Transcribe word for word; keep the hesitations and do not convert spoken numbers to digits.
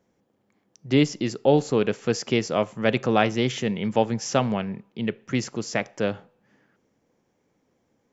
this is also the first case of radicalisation involving someone in the preschool sector